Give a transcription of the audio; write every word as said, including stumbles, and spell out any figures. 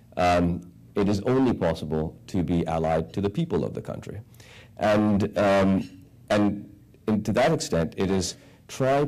um, it is only possible to be allied to the people of the country. And, um, and, and to that extent, it is try